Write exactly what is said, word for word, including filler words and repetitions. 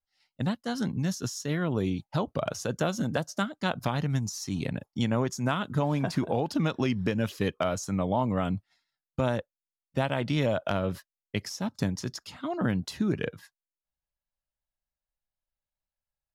And that doesn't necessarily help us. That doesn't, that's not got vitamin C in it. You know, it's not going to ultimately benefit us in the long run. But that idea of acceptance, it's counterintuitive.